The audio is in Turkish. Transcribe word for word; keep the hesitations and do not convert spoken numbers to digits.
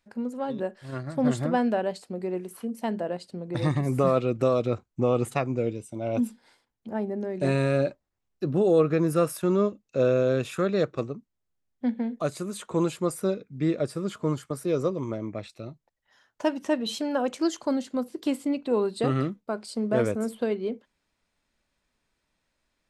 Hakkımız var da Hı hı hı sonuçta hı. ben de araştırma görevlisiyim, sen de araştırma görevlisisin. Doğru, doğru, doğru. Sen de öylesin, evet. Aynen öyle. Ee, Bu organizasyonu e, şöyle yapalım. Hı hı. Açılış konuşması, bir açılış konuşması yazalım mı en başta? Tabii tabii. Şimdi açılış konuşması kesinlikle Hı olacak. hı. Bak şimdi ben sana Evet. söyleyeyim.